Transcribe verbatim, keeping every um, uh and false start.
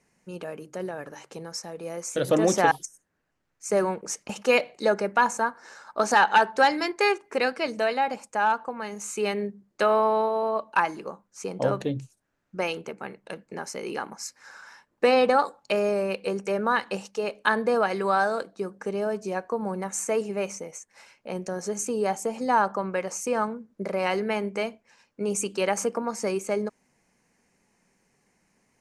Mira, ahorita la verdad es que no sabría Pero son decirte, o sea, muchos. según, es que lo que pasa, o sea, actualmente creo que el dólar está como en ciento algo, Ok. ciento veinte, pon- eh, no sé, digamos. Pero eh, el tema es que han devaluado, yo creo, ya como unas seis veces. Entonces, si haces la conversión, realmente ni siquiera sé cómo se dice el